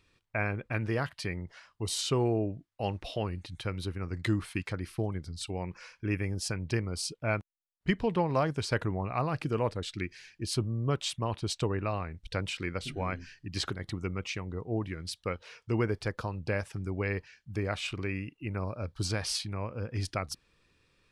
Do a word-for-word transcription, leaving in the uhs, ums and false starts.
And and the acting was so on point in terms of, you know, the goofy Californians and so on living in Saint Dimas. Um, people don't like the second one. I like it a lot, actually. It's a much smarter storyline, potentially. That's mm-hmm. why it disconnected with a much younger audience. But the way they take on death and the way they actually, you know, uh, possess, you know, uh, his dad's